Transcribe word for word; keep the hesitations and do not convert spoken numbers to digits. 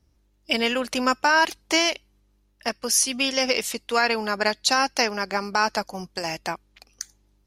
E nell'ultima parte è possibile effettuare una bracciata e una gambata completa.